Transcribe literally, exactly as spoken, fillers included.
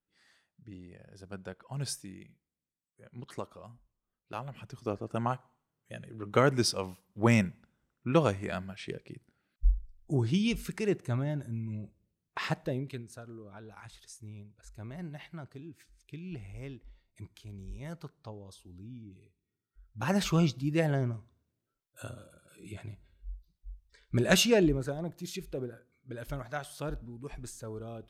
إذا بدك honesty مطلقة العالم حتاخدها تعطيها معك يعني regardless of وين. اللغة هي أهم شيء أكيد. وهي فكرة كمان إنه حتى يمكن صار له على عشر سنين بس كمان نحن كل كل هالإمكانيات التواصلية بعدها شوي جديدة علينا. آه يعني من الأشياء اللي مثلا أنا كتير شفتها بال ألفين وإحدى عشر وصارت بوضوح بالثورات